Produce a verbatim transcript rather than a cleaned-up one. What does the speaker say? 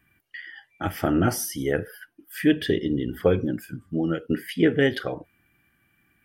Afanassjew führte in den folgenden fünf Monaten vier Weltranglistenplatzierungen.